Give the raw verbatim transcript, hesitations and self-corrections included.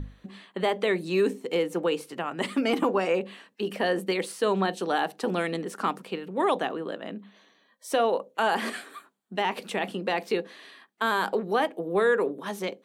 that their youth is wasted on them in a way because there's so much left to learn in this complicated world that we live in. So uh, backtracking back to uh, what word was it?